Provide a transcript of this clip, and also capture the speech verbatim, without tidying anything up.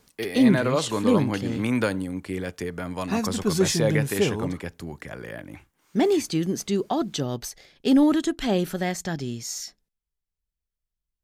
Én erről azt gondolom, fluently. hogy mindannyiunk életében vannak azok a beszélgetések, amiket túl kell élni. Many students do odd jobs in order to pay for their studies.